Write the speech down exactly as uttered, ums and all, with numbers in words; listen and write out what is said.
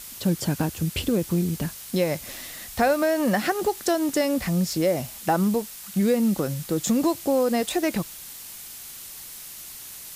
절차가 좀 필요해 보입니다. 예. 다음은 한국전쟁 당시에 남북 유엔군 또 중국군의 최대 격